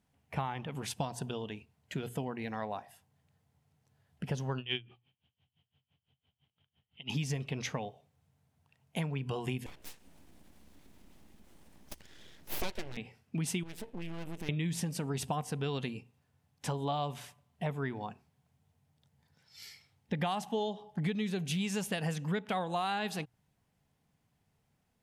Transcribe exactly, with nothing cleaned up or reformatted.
kind of responsibility to authority in our life because we're new and he's in control and we believe it. Secondly, we see we live with a new sense of responsibility to love everyone. The gospel, the good news of Jesus that has gripped our lives and